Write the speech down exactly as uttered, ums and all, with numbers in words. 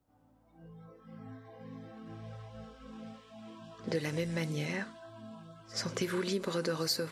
De la même manière, sentez-vous libre de recevoir